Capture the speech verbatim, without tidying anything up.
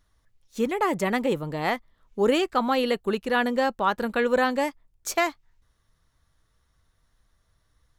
என்னடா ஜனங்க இவங்க, ஒரே கம்மாயில குளிக்கறானுங்க, பாத்திரம் கழுவுறாங்க, ச்சே.